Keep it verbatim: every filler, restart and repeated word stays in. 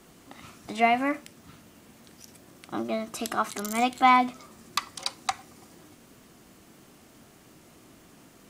the driver. I'm going to take off the medic bag.